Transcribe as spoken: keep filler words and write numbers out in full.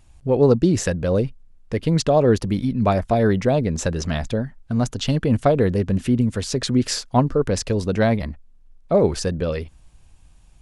"What will it be?" said Billy. "The king's daughter is to be eaten by a fiery dragon," said his master, "unless the champion fighter they've been feeding for six weeks on purpose kills the dragon." "Oh," said Billy.